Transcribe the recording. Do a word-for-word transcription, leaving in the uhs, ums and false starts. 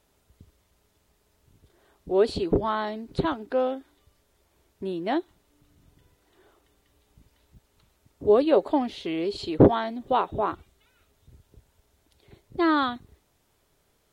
我喜欢唱歌，你呢？我有空时喜欢画画。那